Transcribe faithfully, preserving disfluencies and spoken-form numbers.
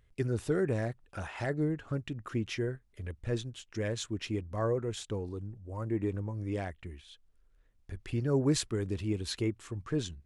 In the third act, a haggard, hunted creature in a peasant's dress which he had borrowed or stolen wandered in among the actors. Peppino whispered that he had escaped from prison.